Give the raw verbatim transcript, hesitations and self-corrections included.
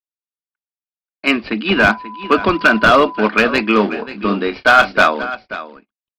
Enseguida fue contratado por Rede Globo, donde está hasta hoy.